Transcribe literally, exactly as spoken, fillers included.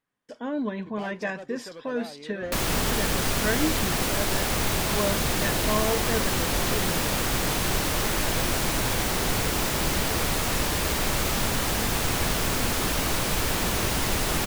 Only when I got this close to it that the strangeness of it was at all evident to me.